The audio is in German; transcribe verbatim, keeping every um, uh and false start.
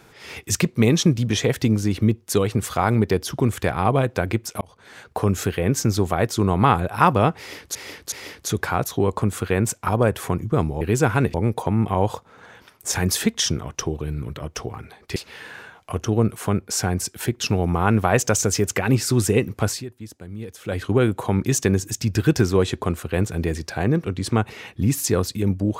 Es gibt Menschen, die beschäftigen sich mit solchen Fragen, mit der Zukunft der Arbeit. Da gibt es auch Konferenzen, so weit, so normal. Aber zur Karlsruher Konferenz Arbeit von übermorgen, Theresa Hanne, kommen auch Science-Fiction-Autorinnen und Autoren. Die Autorin von Science-Fiction-Romanen weiß, dass das jetzt gar nicht so selten passiert, wie es bei mir jetzt vielleicht rübergekommen ist, denn es ist die dritte solche Konferenz, an der sie teilnimmt. Und diesmal liest sie aus ihrem Buch